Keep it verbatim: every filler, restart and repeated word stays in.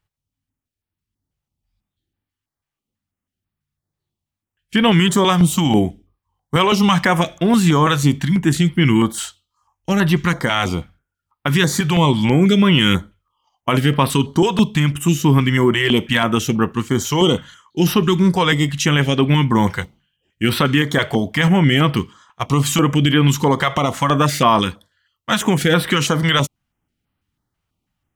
Finalmente o alarme soou. O relógio marcava onze horas e trinta e cinco minutos. Hora de ir para casa. Havia sido uma longa manhã. Oliver passou todo o tempo sussurrando em minha orelha piadas sobre a professora ou sobre algum colega que tinha levado alguma bronca. Eu sabia que a qualquer momento a professora poderia nos colocar para fora da sala, mas confesso que eu achava engraçado